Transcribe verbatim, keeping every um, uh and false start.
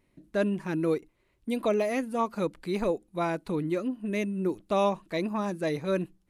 Tân, Hà Nội, nhưng có lẽ do hợp khí hậu và thổ nhưỡng nên nụ to, cánh hoa dày hơn.